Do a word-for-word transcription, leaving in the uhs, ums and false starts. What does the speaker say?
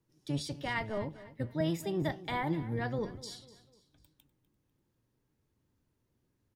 to Chicago, replacing the N. Rutledge.